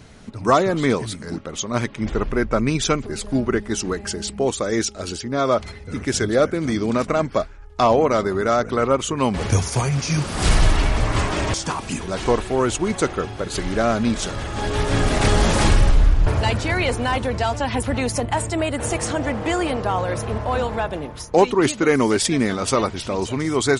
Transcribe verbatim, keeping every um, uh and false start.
Bryan Mills, el personaje que interpreta Neeson, descubre que su ex esposa es asesinada y que se le ha tendido una trampa. Ahora deberá aclarar su nombre. El actor Forest Whitaker perseguirá a Neeson. Nigeria's Niger Delta has produced an estimated six hundred billion dollars in oil revenues. Otro estreno de cine en las salas de Estados Unidos es